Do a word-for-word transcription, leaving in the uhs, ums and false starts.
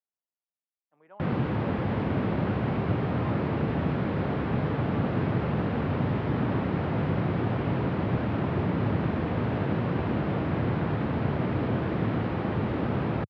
And we don't